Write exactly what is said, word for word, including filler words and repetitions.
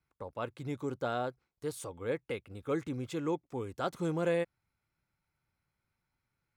लॅपटॉपार कितें करतात तें सगळे टॅक्निकल टिमीचे लोक पळयतात खंय मरे.